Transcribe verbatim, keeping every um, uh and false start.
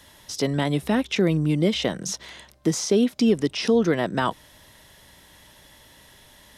in manufacturing munitions, the safety of the children at Mount